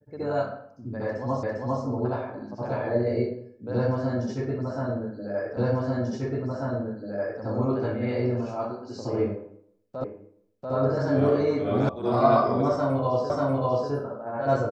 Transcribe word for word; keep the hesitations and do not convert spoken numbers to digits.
كده بقت في مصر بقت في مصر موجودة ح الفترة الحالية إيه، بيقول لك مثلًا شركة مثلًا ال بيقول لك مثلًا شركة مثلًا ال التمويل والتنمية إيه للمشروعات الاقتصادية. فبت مثلًا اللي هو إيه، آه، أو مثلًا متوسطة مثلًا متوسطة وهكذا.